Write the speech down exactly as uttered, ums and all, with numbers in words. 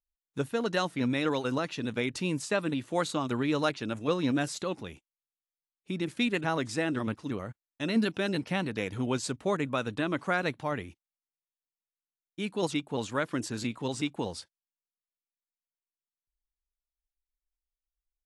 The Philadelphia mayoral election of eighteen seventy-four saw the re-election of William S. Stokely. He defeated Alexander McClure, an independent candidate who was supported by the Democratic Party. Equals equals references equals equals